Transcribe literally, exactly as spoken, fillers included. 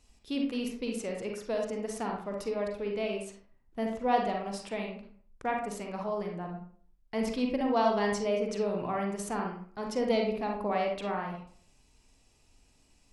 Keep these pieces exposed in the sun for two or three days, then thread them on a string, practicing a hole in them, and keep in a well-ventilated room or in the sun until they become quite dry.